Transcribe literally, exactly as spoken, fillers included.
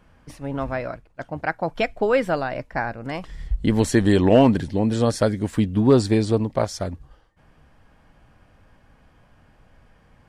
em Nova York. Para comprar qualquer coisa lá é caro, né? E você vê Londres, Londres é uma cidade que eu fui duas vezes no ano passado.